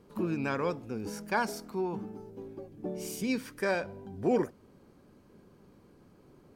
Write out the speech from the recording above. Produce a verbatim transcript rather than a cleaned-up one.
Народную сказку «Сивка-Бурка».